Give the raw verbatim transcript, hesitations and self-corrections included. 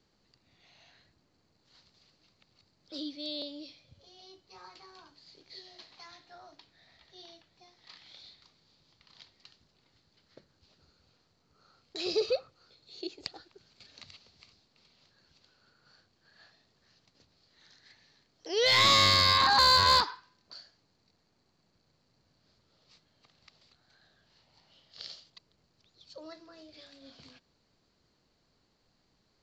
Evie. He's on. He's on my